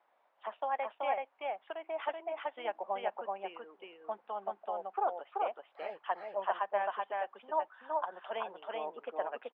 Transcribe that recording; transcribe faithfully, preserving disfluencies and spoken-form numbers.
誘われて、それで初めて通訳翻訳っていう本当のプロとして働く人たちのトレーニングを受けたのがきっ